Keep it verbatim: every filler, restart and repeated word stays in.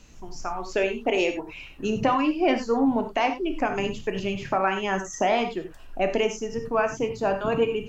função ao seu emprego. Então, em resumo, tecnicamente, para a gente falar em assédio, é preciso que o assediador ele